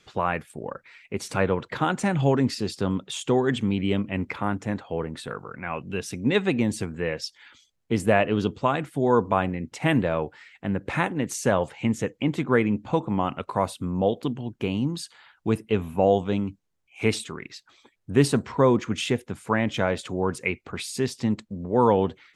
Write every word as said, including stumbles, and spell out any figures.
applied for. It's titled Content Holding System, Storage Medium, and Content Holding Server. Now, the significance of this is that it was applied for by Nintendo, and the patent itself hints at integrating Pokemon across multiple games with evolving histories. This approach would shift the franchise towards a persistent world